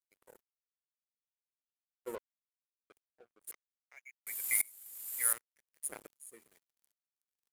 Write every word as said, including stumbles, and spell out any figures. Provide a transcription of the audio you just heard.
It's not a decision.